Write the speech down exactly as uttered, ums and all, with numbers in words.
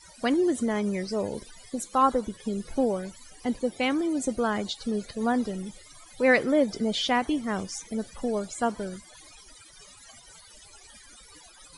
When he was nine years old, his father became poor, and the family was obliged to move to London, where it lived in a shabby house in a poor suburb.